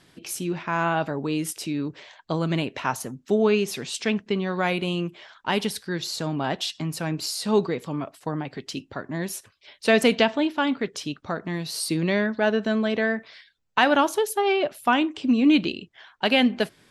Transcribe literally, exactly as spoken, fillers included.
you have or ways to eliminate passive voice or strengthen your writing. I just grew so much. And so I'm so grateful for my critique partners. So I would say definitely find critique partners sooner rather than later. I would also say find community. Again, the